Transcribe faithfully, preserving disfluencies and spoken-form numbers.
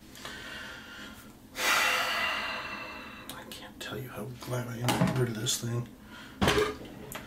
I can't tell you how glad I am to get rid of this thing.